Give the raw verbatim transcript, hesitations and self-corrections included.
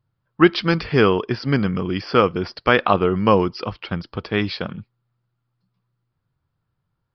Richmond Hill is minimally serviced by other modes of transportation.